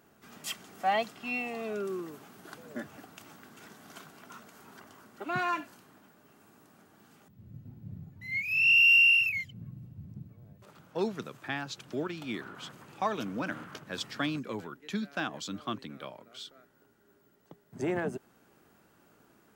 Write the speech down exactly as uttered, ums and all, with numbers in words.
Thank you. Come on. Over the past forty years, Harlan Winter has trained over two thousand hunting dogs. Dina's